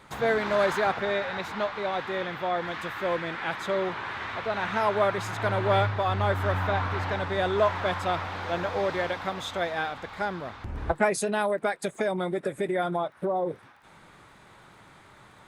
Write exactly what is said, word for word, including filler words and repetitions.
It's very noisy up here and it's not the ideal environment to film in at all. I don't know how well this is going to work, but I know for a fact it's going to be a lot better than the audio that comes straight out of the camera. Okay, so now we're back to filming with the VideoMic Pro.